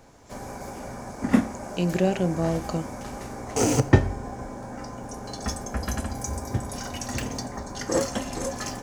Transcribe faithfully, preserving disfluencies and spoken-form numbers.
игра рыбалка.